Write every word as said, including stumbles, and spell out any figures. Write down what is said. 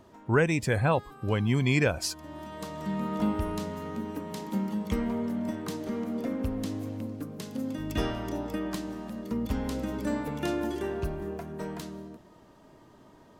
ready to help when you need us.